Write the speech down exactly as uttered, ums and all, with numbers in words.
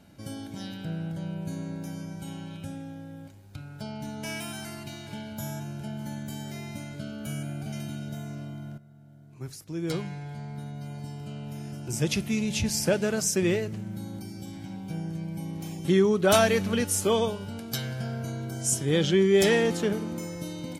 Мы всплывем за четыре часа до рассвета, и ударит в лицо свежий ветер,